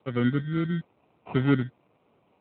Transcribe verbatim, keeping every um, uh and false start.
verwendet würden, so würde